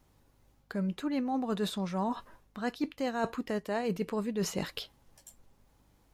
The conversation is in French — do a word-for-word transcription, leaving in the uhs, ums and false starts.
Comme tous les membres de son genre, Brachyptera putata est dépourvu de cerques.